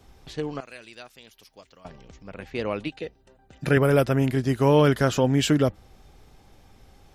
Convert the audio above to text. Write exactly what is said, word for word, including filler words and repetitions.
ser una realidad en estos cuatro años. Me refiero al dique. Rey Varela también criticó el caso omiso y la